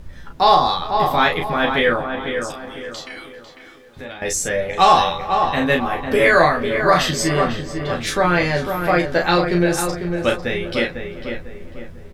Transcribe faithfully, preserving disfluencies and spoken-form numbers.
ah, if I if my bear army is then I say ah, and then my bear army rushes in to try and fight the alchemist, but they get